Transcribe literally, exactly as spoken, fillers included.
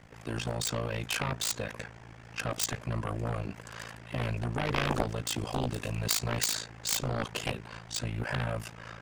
there's also a chopstick, chopstick number one. And the right angle lets you hold it in this nice small kit, so you have